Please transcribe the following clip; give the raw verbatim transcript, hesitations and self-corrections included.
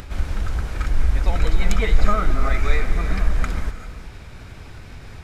It's almost, if you get it turned the right way, it'll come out.